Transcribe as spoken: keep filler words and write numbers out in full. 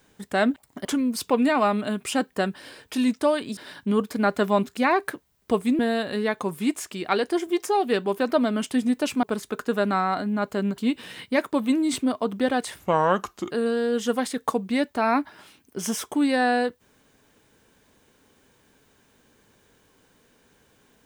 o czym wspomniałam przedtem, czyli to i nurt na te wątki, jak powinny jako widzki, ale też widzowie, bo wiadomo, mężczyźni też ma perspektywę na, na ten, jak powinniśmy odbierać fakt, y, że właśnie kobieta zyskuje